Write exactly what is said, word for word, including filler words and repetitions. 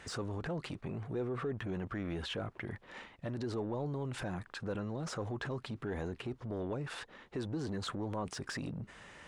of hotel keeping we have referred to in a previous chapter, and it is a well-known fact that unless a hotel keeper has a capable wife, his business will not succeed.